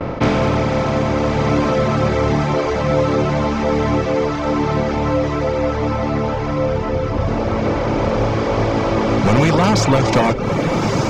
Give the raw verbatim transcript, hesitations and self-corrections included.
When we last left our